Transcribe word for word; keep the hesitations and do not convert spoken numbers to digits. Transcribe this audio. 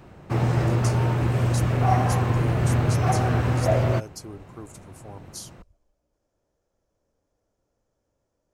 led to improved performance.